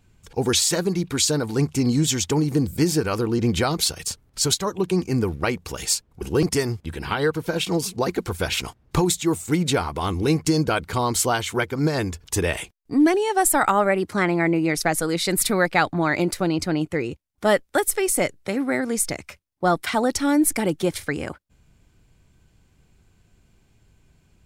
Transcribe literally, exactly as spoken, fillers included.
Over seventy percent of LinkedIn users don't even visit other leading job sites. So start looking in the right place. With LinkedIn, you can hire professionals like a professional. Post your free job on linkedin dot com slash recommend today. Many of us are already planning our New Year's resolutions to work out more in twenty twenty-three. But let's face it, they rarely stick. Well, Peloton's got a gift for you.